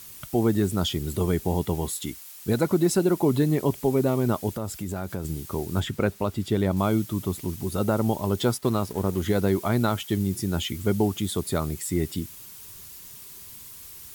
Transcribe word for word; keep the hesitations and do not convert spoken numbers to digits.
povedec našej mzdovej pohotovosti. Viac ako desať rokov denne odpovedáme na otázky zákazníkov. Naši predplatitelia majú túto službu zadarmo, ale často nás o radu žiadajú aj návštevníci našich webov či sociálnych sietí.